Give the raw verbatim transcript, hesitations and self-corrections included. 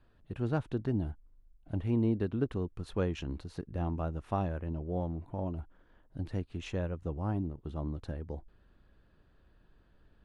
It was after dinner, and he needed little persuasion to sit down by the fire in a warm corner and take his share of the wine that was on the table.